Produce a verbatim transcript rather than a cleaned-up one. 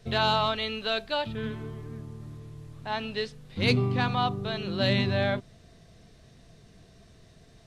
down in the gutter, and this pig came up and lay there.